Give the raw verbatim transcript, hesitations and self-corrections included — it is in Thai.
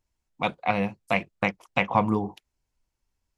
มันอะไรนะแตกแตกแตกความรู้